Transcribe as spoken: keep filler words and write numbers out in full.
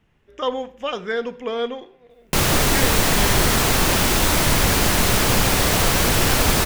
Estamos fazendo o plano.